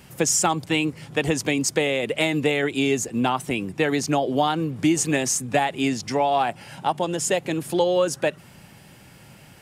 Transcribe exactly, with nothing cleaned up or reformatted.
for something that has been spared, and there is nothing. There is not one business that is dry. Up on the second floors, but